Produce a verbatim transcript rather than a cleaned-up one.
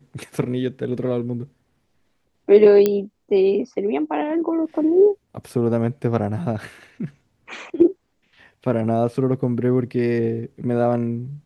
¿Qué tornillo está del otro lado del mundo? Pero, ¿y te servían para algo los tornillos? Absolutamente para nada. Para nada, solo los compré porque me daban.